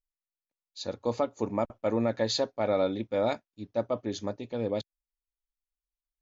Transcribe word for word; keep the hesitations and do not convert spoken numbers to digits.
Sarcòfag format per una caixa paral·lelepípede i tapa prismàtica de baixa alçada.